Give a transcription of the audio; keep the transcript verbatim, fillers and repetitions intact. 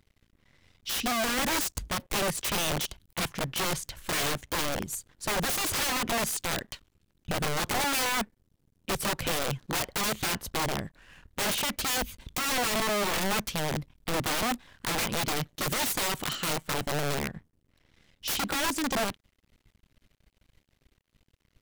She noticed that things changed after just five days. So this is how we're going to start. You're going to look in the mirror. It's okay. Let any thoughts be there. Brush your teeth, do your normal morning routine, and then I want you to give yourself a high five in the mirror. She goes into the